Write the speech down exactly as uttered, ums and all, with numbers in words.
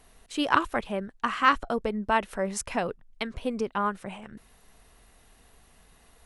She offered him a half-open bud for his coat and pinned it on for him.